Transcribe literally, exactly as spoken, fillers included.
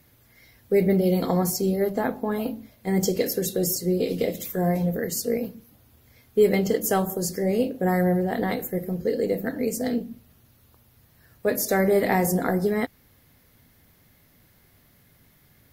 We had been dating almost a year at that point, and the tickets were supposed to be a gift for our anniversary. The event itself was great, but I remember that night for a completely different reason. What started as an argument